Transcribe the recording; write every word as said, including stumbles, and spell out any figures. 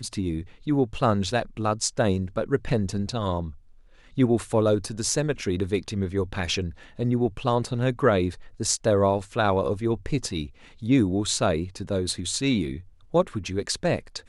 to you, you will plunge that blood-stained but repentant arm. You will follow to the cemetery the victim of your passion, and you will plant on her grave the sterile flower of your pity. You will say to those who see you, "What would you expect?